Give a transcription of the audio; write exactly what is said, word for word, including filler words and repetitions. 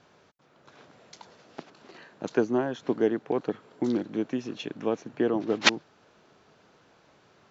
А ты знаешь, что Гарри Поттер умер в две тысячи двадцать первом году?